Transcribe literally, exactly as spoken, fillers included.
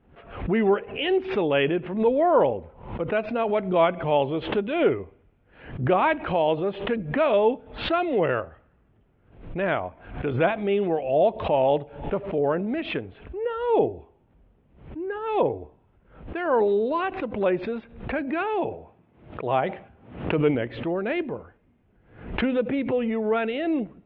We were insulated from the world, but that's not what God calls us to do. God calls us to go somewhere. Now, does that mean we're all called to foreign missions? No. No. There are lots of places to go, like to the next door neighbor, to the people you run in